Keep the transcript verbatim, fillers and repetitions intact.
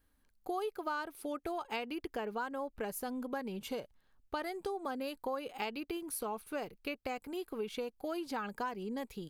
કોઈક વાર photo edit કરવાનો પ્રસંગ બને છે, પરંતુ મને કોઈ એડિટિંગ સૉફ્ટવેર કે ટેકનિક વિશે કોઈ જાણકારી નથી.